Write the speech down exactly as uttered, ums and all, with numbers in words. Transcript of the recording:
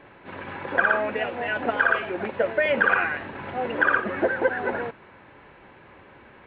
Come on downtown, you'll meet some friends of mine.